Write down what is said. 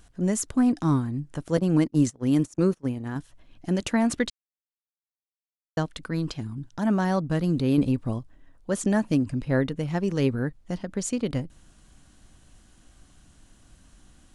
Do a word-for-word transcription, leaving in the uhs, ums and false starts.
From this point on, the flitting went easily and smoothly enough, and the transportation itself to Greentown on a mild budding day in April was nothing compared to the heavy labor that had preceded it.